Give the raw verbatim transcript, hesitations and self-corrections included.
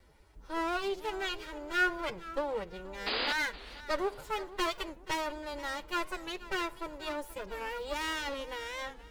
เฮ้ยทำไมทำหน้าเหมือนตูดอย่างนั้นน่ะแต่ทุกคนไปกันเต็มเลยนะแกจะไม่ไปคนเดียวเสียดายแย่เลยนะ